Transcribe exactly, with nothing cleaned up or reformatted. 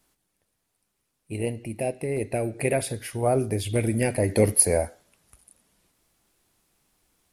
Identitate eta aukera sexual desberdinak aitortzea.